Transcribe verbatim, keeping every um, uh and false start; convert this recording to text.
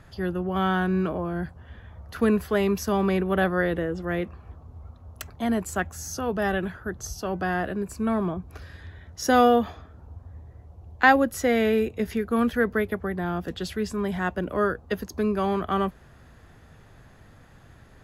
You're the One or twin flame soulmate, whatever it is, right? And it sucks so bad and it hurts so bad, and it's normal. So I would say if you're going through a breakup right now, if it just recently happened, or if it's been going on a